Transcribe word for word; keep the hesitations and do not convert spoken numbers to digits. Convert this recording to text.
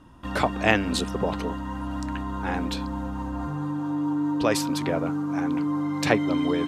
cup ends of the bottle and place them together and tape them with